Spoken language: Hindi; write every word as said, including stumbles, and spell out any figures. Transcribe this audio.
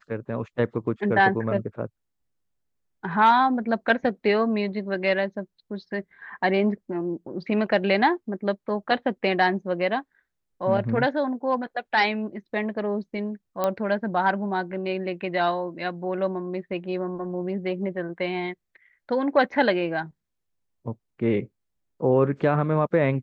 करते हैं, उस टाइप का कुछ कर डांस सको मैं कर, उनके साथ। हाँ मतलब कर सकते हो, म्यूजिक वगैरह सब कुछ अरेंज उसी में कर लेना, मतलब तो कर सकते हैं डांस वगैरह। हम्म और हम्म। थोड़ा सा उनको मतलब टाइम स्पेंड करो उस दिन, और थोड़ा सा बाहर घुमा के ले- लेके जाओ, या बोलो मम्मी से कि मम्मा मूवीज देखने चलते हैं, तो उनको अच्छा लगेगा। ओके। और क्या हमें वहाँ पे